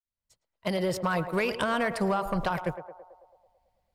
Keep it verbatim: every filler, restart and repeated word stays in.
And it is my great honor to welcome Doctor